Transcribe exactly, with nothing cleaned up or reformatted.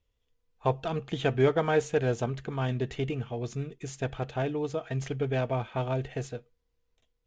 Hauptamtlicher Bürgermeister der Samtgemeinde Tetinghausen ist der parteilose Einzelbewerber Harald Hesse.